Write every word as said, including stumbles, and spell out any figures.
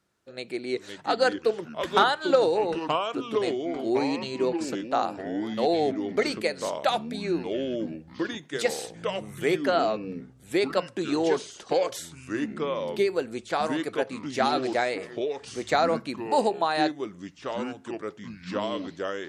کرنے کے لیے اگر تم ٹھان لو تو تمہیں کوئی نہیں روک سکتا. Nobody can stop you. Just wake up. Wake up to your thoughts. کیول وچاروں کے پرتی جاگ جائے. وچاروں کی موہ مایا